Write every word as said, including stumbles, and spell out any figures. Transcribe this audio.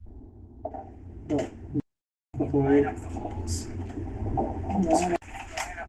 Line up the holes.